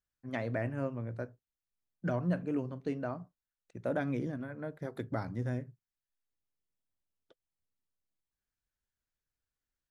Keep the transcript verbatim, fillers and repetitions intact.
nhạy bén hơn và người ta đón nhận cái luồng thông tin đó. Thì tớ đang nghĩ là nó nó theo kịch bản như thế.